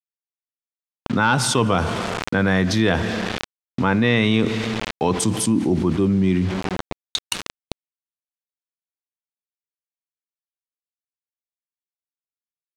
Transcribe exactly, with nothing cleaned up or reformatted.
na-asọba na Naịjirịa ma na-enye ọtụtụ obodo mmiri.